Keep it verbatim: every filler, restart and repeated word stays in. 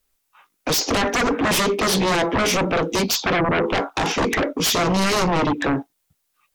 Es tracta de projectes viables repartits per Europa, Àfrica, Oceania i Amèrica.